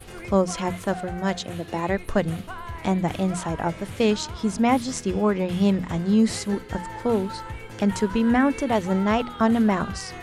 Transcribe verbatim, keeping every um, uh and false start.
Both had suffered much in the batter pudding and the inside of the fish, His Majesty ordered him a new suit of clothes and to be mounted as a knight on a mouse.